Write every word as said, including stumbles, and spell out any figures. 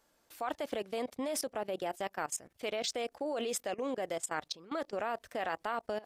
Foarte frecvent nesupravegheați acasă. Firește, cu o listă lungă de sarcini, măturat, cărat apă,